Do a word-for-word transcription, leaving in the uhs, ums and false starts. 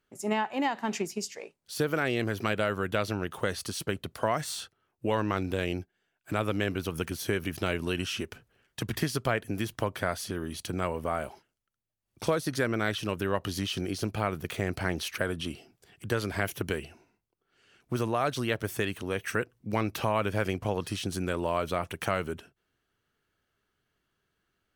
It's in our in our country's history. seven A M has made over a dozen requests to speak to Price, Warren Mundine and other members of the Conservative No leadership to participate in this podcast series to no avail. Close examination of their opposition isn't part of the campaign strategy. It doesn't have to be. With a largely apathetic electorate, one tired of having politicians in their lives after COVID,